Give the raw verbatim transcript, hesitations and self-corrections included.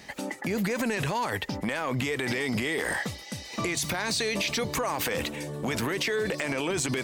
You've given it heart. Now get it in gear. It's Passage to Profit with Richard and Elizabeth